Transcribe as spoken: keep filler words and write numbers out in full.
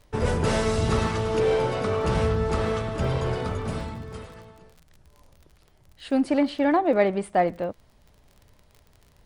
শুনছিলেন শিরোনাম, এবারে বিস্তারিত।